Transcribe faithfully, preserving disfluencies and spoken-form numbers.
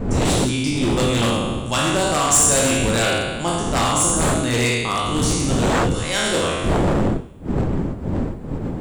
വനിതാ താമസക്കാരിൽ ഒരാൾ മറ്റു താമസക്കാർക്ക് നേരെ ആക്രോശിക്കുന്നത് ഭയാനകമായി.